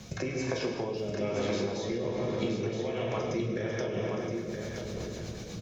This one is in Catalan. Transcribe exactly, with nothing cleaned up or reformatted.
Partits que s'oposen a la legislació inclouen el Partit Verd Europeu.